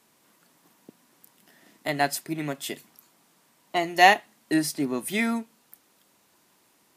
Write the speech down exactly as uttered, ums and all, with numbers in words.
And that's pretty much it. And that is the review